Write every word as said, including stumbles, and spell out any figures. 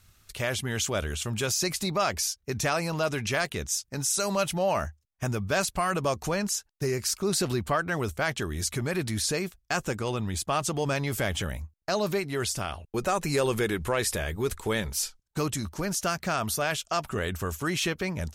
Cashmere sweaters from just sixty bucks, Italian leather jackets, and so much more. And the best part about Quince, they exclusively partner with factories committed to safe, ethical, and responsible manufacturing. Elevate your style without the elevated price tag with Quince. Go to quince.com slash upgrade for free shipping and